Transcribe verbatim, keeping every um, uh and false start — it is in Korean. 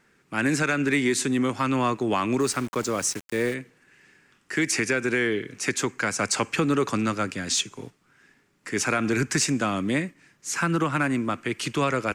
많은 사람들이 예수님을 환호하고 왕으로 삼고자 왔을 때 그 제자들을 재촉하사 저편으로 건너가게 하시고 그 사람들을 흩으신 다음에 산으로 하나님 앞에 기도하러 갔다